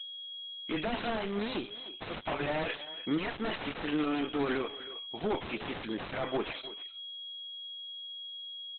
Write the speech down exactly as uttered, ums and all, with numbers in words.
И даже они составляют незначительную долю в общей численности рабочих.